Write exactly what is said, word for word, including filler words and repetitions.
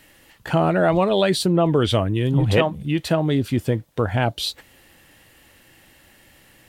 Connor, I want to lay some numbers on you, and you, oh, tell, you tell me if you think perhaps